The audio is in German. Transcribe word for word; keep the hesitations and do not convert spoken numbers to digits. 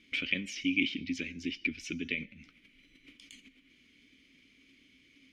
Konferenz hege ich in dieser Hinsicht gewisse Bedenken.